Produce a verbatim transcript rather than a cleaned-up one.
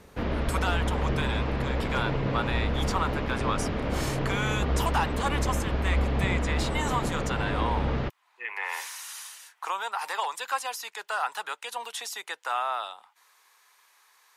두 달 좀 못 되는 그 기간 만에 이천 안타까지 왔습니다. 그 첫 안타를 쳤을 때 그때 이제 신인 선수였잖아요. 네네. 그러면 아 내가 언제까지 할 수 있겠다, 안타 몇 개 정도 칠 수 있겠다.